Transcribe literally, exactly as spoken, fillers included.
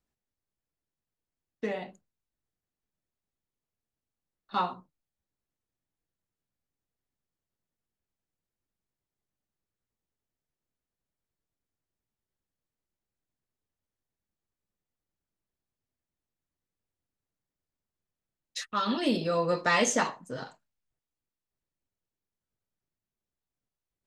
对，好，厂里有个白小子，